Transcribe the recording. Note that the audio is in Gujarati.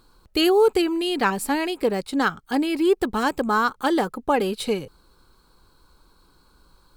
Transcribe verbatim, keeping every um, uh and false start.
તેઓ તેમની રાસાયણિક રચના અને રીતભાતમાં અલગ પડે છે.